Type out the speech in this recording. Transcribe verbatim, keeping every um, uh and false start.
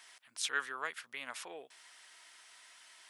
And serve you right for being a fool.